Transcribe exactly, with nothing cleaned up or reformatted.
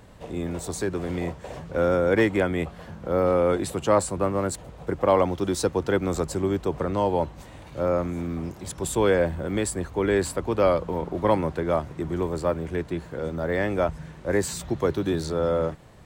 in sosedovimi eh, regijami. Eh, istočasno dan danes pripravljamo tudi vse potrebno za celovito prenovo eh, izposoje mestnih koles, tako da ogromno tega je bilo v zadnjih letih eh, narejenega, res skupaj tudi z